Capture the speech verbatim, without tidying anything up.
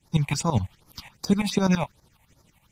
님께서 퇴근 시간에